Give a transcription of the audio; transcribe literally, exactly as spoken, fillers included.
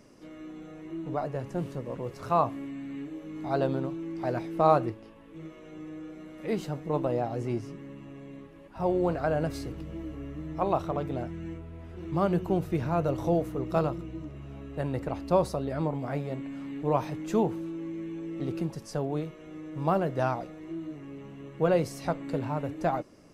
وبعدها تنتظر وتخاف على منو؟ على أحفادك. عيشها برضا يا عزيزي، هون على نفسك، الله خلقنا ما نكون في هذا الخوف والقلق، لأنك راح توصل لعمر معين وراح تشوف اللي كنت تسويه ما له داعي ولا يستحق كل هذا التعب.